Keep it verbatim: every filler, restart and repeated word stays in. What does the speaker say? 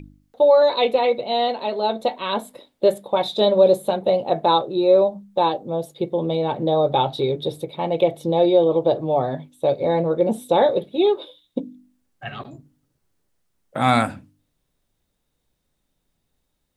Before I dive in, I love to ask this question: what is something about you that most people may not know about you, just to kind of get to know you a little bit more? So Aaron, we're going to start with you. I know. Uh,